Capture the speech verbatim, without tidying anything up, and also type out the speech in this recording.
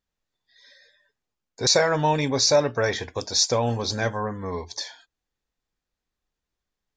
The ceremony was celebrated but the stone was never removed.